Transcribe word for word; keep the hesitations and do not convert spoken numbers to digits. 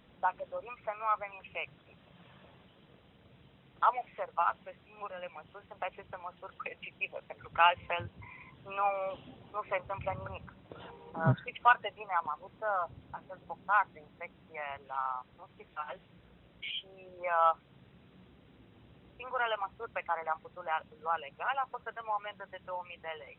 dacă dorim să nu avem infecții. Am observat că singurele măsuri sunt aceste măsuri coercitive, pentru că altfel nu, nu se întâmplă nimic. Uh, știți foarte bine, am avut uh, acest focar de infecție la un spital și uh, singurele măsuri pe care le-am putut lua legal a fost să dăm o amendă de două mii de lei.